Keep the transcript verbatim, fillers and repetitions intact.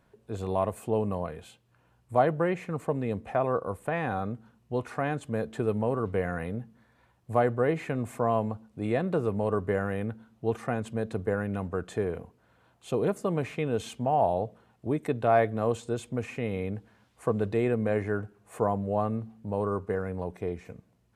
There's a lot of flow noise. Vibration from the impeller or fan will transmit to the motor bearing. Vibration from the end of the motor bearing will transmit to bearing number two. So if the machine is small, we could diagnose this machine from the data measured from one motor bearing location.